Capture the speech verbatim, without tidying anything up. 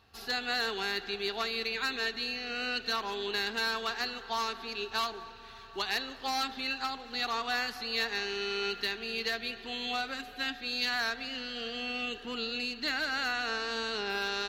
السماوات بغير عمد ترونها وألقى في الأرض وألقى في الأرض رواسي أن تميد بكم وبث فيها من كل دابة